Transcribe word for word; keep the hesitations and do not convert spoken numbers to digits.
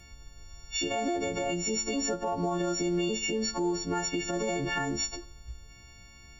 The embedded existing support models in mainstream schools must be further enhanced.